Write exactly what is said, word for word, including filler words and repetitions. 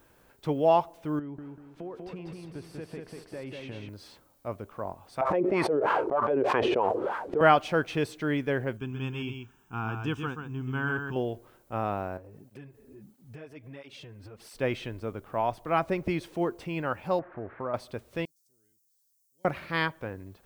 to walk through fourteen specific stations of the cross. I think these are, are beneficial. Throughout church history, there have been many uh, different numerical uh, de- designations of stations of the cross, but I think these fourteen are helpful for us to think through what happened